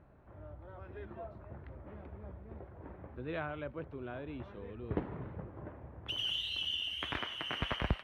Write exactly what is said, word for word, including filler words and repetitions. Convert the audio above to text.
Más lejos. Tendrías que haberle puesto un ladrillo, boludo.